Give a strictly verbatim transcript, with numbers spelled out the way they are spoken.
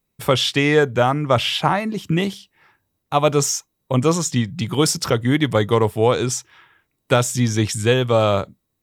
verstehe dann wahrscheinlich nicht, aber das, und das ist die, die größte Tragödie bei God of War ist, dass sie sich selber